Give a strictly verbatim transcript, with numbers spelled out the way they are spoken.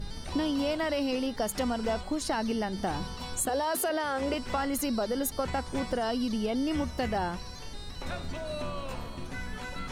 ನಾ ಏನಾರೇ ಹೇಳಿ ಕಸ್ಟಮರ್ಗ ಖುಷ್ ಆಗಿಲ್ಲ ಅಂತ ಸಲ ಸಲ ಅಂಗಡಿದ ಪಾಲಿಸಿ ಬದಲಿಸ್ಕೊತ ಕೂತ್ರ ಇದು ಎಲ್ಲಿ ಮುಟ್ತದ.